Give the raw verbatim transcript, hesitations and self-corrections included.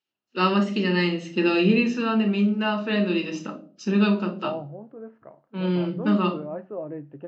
あんま好きじゃないんですけど、イギリスはね、みんなフレンドリーでした。それが良かっあ、た。本当ですか。うなんか、ん、ドイツなんか、愛想悪いって結